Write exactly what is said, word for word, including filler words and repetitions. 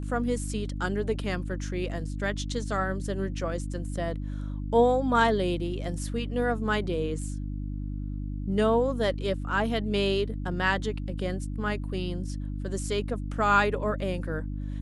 from his seat under the camphor tree and stretched his arms and rejoiced and said, "O my lady and sweetener of my days, know that if I had made a magic against my queens for the sake of pride or anger,